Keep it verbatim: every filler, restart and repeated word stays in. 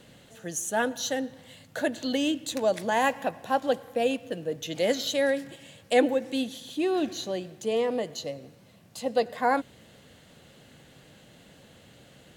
presumption could lead to a lack of public faith in the judiciary and would be hugely damaging to the common